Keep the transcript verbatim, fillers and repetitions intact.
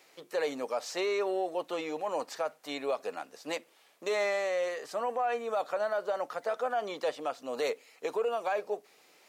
言ったらいいのか、西洋語というものを使っているわけなんですね。で、その場合には必ずあのカタカナにいたしますので、これが外国